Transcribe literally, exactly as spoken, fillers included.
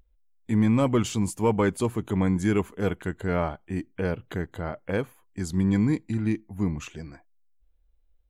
Имена большинства бойцов и командиров эр ка ка а и эр ка ка эф изменены или вымышлены.